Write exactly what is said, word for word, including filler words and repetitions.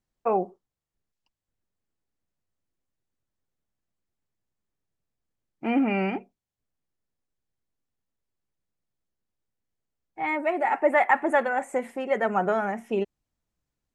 Ou, uhum. É verdade. Apesar, apesar dela ser filha da Madonna, né? Filha.